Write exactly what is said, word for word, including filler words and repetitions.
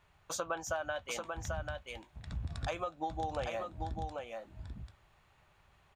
sa bansa natin, sa bansa natin ay magbubunga yan, ay magbubunga yan.